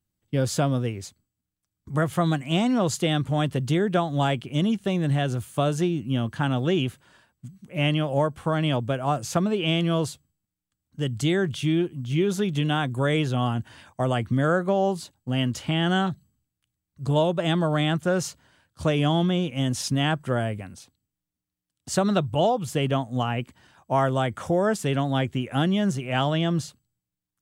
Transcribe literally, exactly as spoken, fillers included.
you know, some of these. But from an annual standpoint, the deer don't like anything that has a fuzzy, you know, kind of leaf, annual or perennial. But uh, some of the annuals the deer ju usually do not graze on are like marigolds, lantana, globe amaranthus, cleome, and snapdragons. Some of the bulbs they don't like are like chorus. They don't like the onions, the alliums,